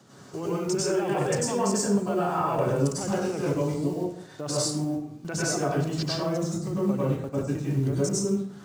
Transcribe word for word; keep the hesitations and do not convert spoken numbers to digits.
Und äh, ja, erzähl mal ein bisschen von deiner Arbeit. Also zeitlich ist ja, glaube ich, so, dass, du, dass das ja eigentlich nicht beschreiben können, weil die Kapazitäten begrenzt sind.